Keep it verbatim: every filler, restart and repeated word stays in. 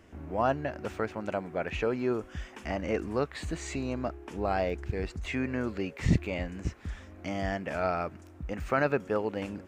one, the first one that I'm about to show you, and it looks to seem like there's two new Leek skins, and uh, in front of a building